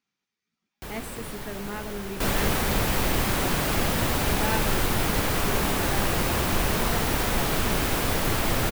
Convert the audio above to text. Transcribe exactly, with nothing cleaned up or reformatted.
Esse si fermavano lì davanti, guardavano,